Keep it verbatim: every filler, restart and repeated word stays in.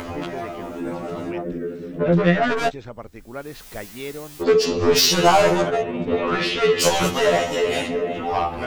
Este de que no tenemos momento. Las coches a particulares cayeron.